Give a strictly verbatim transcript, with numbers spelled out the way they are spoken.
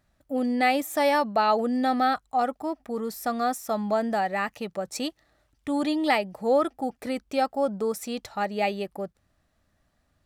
उन्नाइस सय बाउन्नमा अर्को पुरुषसँग सम्बन्ध राखेपछि टुरिङलाई घोर कुकृत्यको दोषी ठहऱ्याइएको थियो।